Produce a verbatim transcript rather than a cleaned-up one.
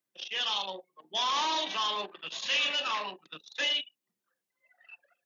Shit all over the walls, all over the ceiling, all over the sink.